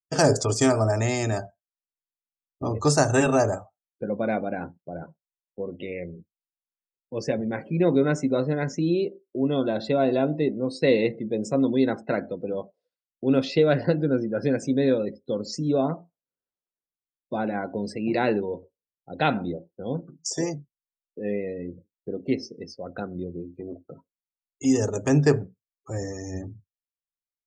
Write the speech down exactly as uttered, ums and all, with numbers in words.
deja la extorsiona con la nena. No, cosas re raras. Pero pará, pará, pará. Porque, o sea, me imagino que una situación así uno la lleva adelante, no sé, estoy pensando muy en abstracto, pero uno lleva adelante una situación así medio extorsiva para conseguir algo a cambio, ¿no? Sí. Eh, pero ¿qué es eso a cambio que, que busca? Y de repente, eh,